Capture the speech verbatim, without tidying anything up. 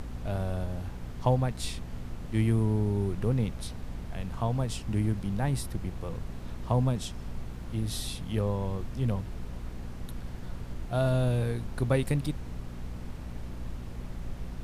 uh, how much do you donate, and how much do you be nice to people, how much is your, you know, uh, kebaikan kita